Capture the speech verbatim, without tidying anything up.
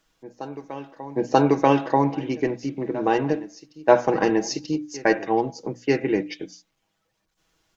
In Sandoval County liegen sieben Gemeinden, davon eine City, zwei Towns und vier Villages.